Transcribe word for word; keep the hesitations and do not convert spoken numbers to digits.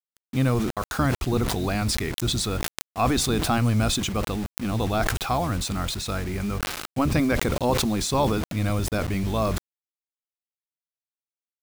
you know, our current political landscape. This is a obviously a timely message about the, you know, the lack of tolerance in our society. And the one thing that could ultimately solve it, you know, is that being love.